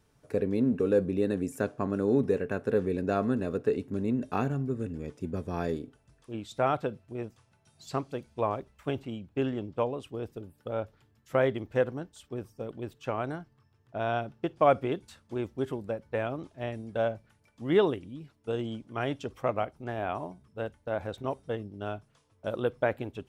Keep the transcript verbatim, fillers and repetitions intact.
කරමින් ඩොලර් බිලියන විස්සක් පමණ වූ දෙරට අතර වෙළඳාම නැවත ඉක්මනින් ආරම්භ වනු ඇති බවයි. We started with something like twenty billion dollars worth of uh, trade impediments with uh, with China. Uh, bit by bit, we've whittled that down, and uh, really the major product now that uh, has not been uh, uh, let back into